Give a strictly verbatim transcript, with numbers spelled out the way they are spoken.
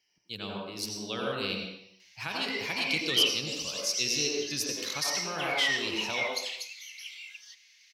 you know, is learning, how do you, how do you get those inputs? Is it, does the customer actually help